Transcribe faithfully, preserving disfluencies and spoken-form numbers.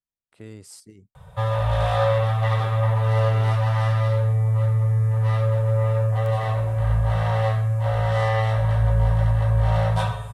اوكي سي. اوكي. اوكي.